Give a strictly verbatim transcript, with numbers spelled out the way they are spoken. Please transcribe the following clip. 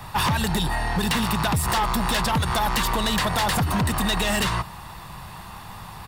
हाल दिल मेरे दिल की दास्तां तू क्या जानता, तुझको नहीं पता जख्म कितने गहरे।